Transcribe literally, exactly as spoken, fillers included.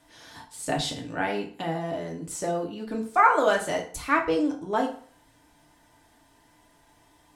session, right? And so you can follow us at Tapping Life